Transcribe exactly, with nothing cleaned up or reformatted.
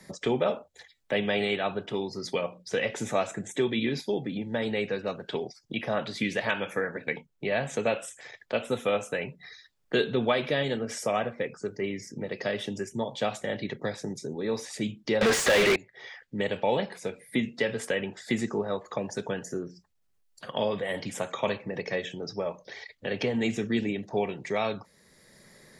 tool belt, they may need other tools as well. So exercise can still be useful, but you may need those other tools. You can't just use a hammer for everything. Yeah. So that's, that's the first thing. The, the weight gain and the side effects of these medications is not just antidepressants. We also see devastating metabolic, so f- devastating physical health consequences of antipsychotic medication as well. And again, these are really important drugs.